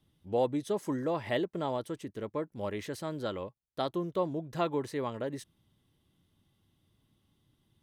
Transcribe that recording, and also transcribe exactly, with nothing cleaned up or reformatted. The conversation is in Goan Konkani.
बॉबीचो फुडलो 'हॅल्प' नांवाचो चित्रपट मॉरिशसांत जालो, तातूंत तो मुग्धा गोडसे वांगडा दिस